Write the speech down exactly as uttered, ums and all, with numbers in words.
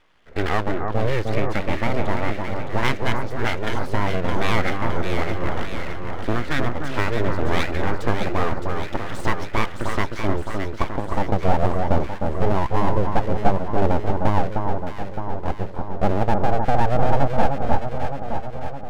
You know, we always can take advantage of it. Life lessons right outside of the world of our world. Do you find what's happening is right? You know, talking about the sex back perceptions, the whole you know, all these different things made up and right.